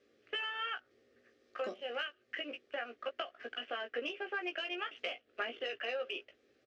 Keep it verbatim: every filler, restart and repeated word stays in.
今週はくにちゃんこと深澤邦久さんに代わりまして毎週火曜日